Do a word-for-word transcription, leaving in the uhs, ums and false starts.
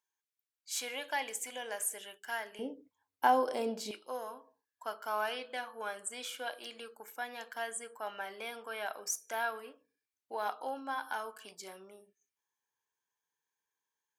Shirika lisilo la serikali au N G O kwa kawaida huanzishwa ili kufanya kazi kwa malengo ya ustawi wa umma au kijamii.